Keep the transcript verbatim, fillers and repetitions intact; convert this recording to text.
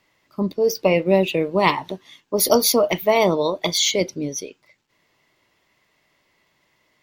composed by Roger Webb, was also available as sheet music.